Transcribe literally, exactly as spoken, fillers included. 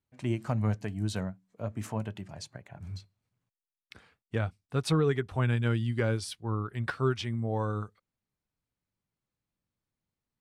convert the user uh, before the device break happens. Mm-hmm. Yeah, that's a really good point. I know you guys were encouraging more